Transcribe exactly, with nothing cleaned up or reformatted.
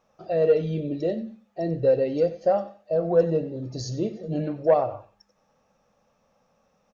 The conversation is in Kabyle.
Anwa ara yi-imlen anda ara yafeɣ awalen n tezlit n Newwara?